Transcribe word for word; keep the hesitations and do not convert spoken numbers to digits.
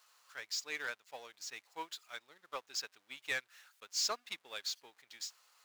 Craig Slater had the following to say, quote, "I learned about this at the weekend, but some people I've spoken to